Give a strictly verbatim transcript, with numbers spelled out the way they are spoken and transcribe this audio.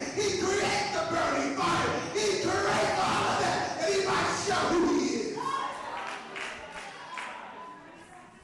He created the burning fire. He created all of that, and he might show who he is.